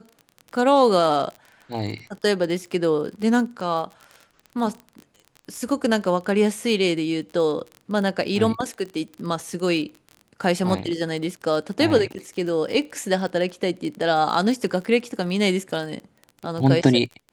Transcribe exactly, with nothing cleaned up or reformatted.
かろうが、はい。例えばですけど、で、なんか、まあ、すごくなんか分かりやすい例で言うと、まあなんかイーロン・はい。マスクって、まあすごい会社持ってるはい。じゃないですか。例えばではい。すけど、X で働きたいって言ったら、あの人学歴とか見ないですからね。あの会社。本当に。